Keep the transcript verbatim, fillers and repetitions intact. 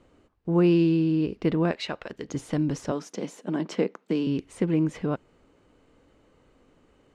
we did a workshop at the December solstice, and I took the siblings who are